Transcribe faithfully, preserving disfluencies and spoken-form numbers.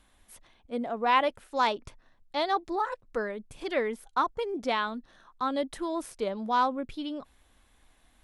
in erratic flight, and a blackbird titters up and down on a tool stem while repeating